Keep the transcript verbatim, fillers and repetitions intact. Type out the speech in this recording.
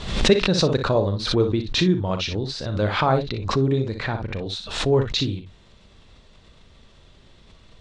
Thickness of the columns will be two modules and their height including the capitals fourteen.